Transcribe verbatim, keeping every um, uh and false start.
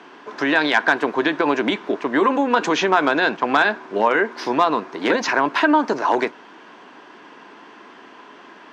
분량이 약간 좀 고질병은 좀 있고 좀 이런 부분만 조심하면은 정말 월 구만 원대, 얘는 잘하면 팔만 원대도 나오겠다.